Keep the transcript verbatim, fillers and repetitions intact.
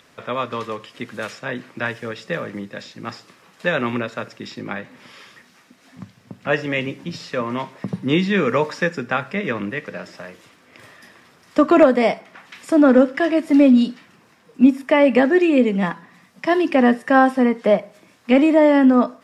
方はどうぞお聞きください。代表してお読みいたします。では野村さつき姉妹、はじめに一章のにじゅうろく節だけ読んでください。ところでそのろっかげつめに御使いガブリエルが神から使わされてガリラヤの